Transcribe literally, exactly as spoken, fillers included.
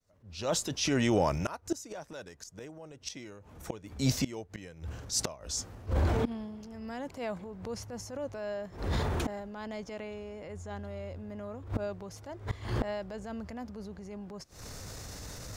Just to cheer you on, not to see athletics. They want to cheer for the Ethiopian stars. ማለት ያው ቦስተን ስሮጥ ማኔጀሬ እዛ ነው የምኖረው ቦስተን በዛ ምክንያት ብዙ ጊዜ ቦስተን